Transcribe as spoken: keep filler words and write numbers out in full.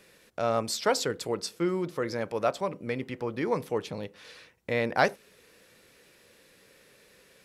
um, stressor towards food, for example. That's what many people do, unfortunately. And I